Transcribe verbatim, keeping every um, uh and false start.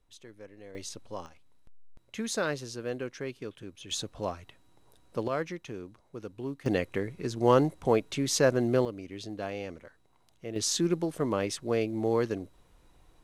Webster Veterinary Supply. Two sizes of endotracheal tubes are supplied. The larger tube, with a blue connector, is one point two seven millimeters in diameter and is suitable for mice weighing more than